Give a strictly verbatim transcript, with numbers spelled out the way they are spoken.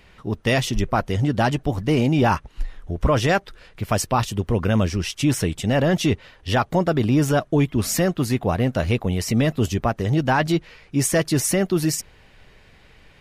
o teste de paternidade por D N A. O projeto, que faz parte do programa Justiça Itinerante, já contabiliza oitocentos e quarenta reconhecimentos de paternidade e setecentos e